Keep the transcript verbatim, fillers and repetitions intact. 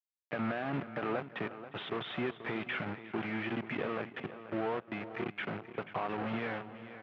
A man elected associate patron will usually be elected worthy patron the following year.